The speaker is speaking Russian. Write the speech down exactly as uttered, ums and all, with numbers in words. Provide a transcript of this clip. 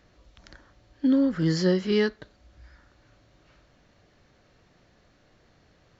новый завет